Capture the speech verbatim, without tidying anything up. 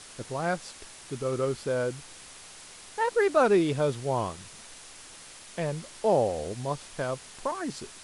At last the dodo said, "Everybody has won, and all must have prizes."